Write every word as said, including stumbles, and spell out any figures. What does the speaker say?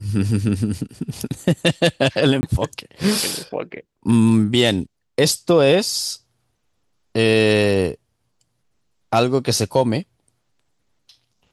El enfoque. El enfoque. Mm, Bien, esto es eh, algo que se come